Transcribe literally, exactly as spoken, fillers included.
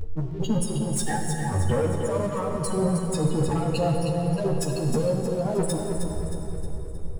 Take your time, Jack. Take your damn